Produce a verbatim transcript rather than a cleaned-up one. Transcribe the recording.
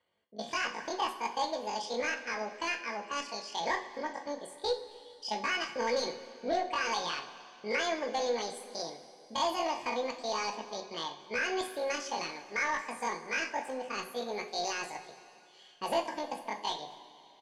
בכלל, תוכנית האסטרטגית זה רשימה ארוכה ארוכה של שאלות, כמו תוכנית עסקית, שבה אנחנו עונים מי הוא קהל היעד, מה היו המודלים העסקיים, באיזה מרחבים הקהילה הולכת להתנהל, מה המשימה שלנו, מהו החזון, מה אנחנו רוצים להשיג עם הקהילה הזאת. אז זו תוכנית אסטרטגית.